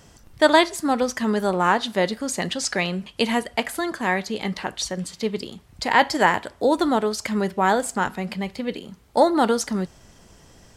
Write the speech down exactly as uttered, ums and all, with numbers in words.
The latest models come with a large vertical central screen. It has excellent clarity and touch sensitivity. To add to that, all the models come with wireless smartphone connectivity. All models come with